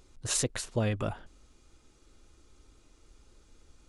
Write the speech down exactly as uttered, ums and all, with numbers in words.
the sixth flavor.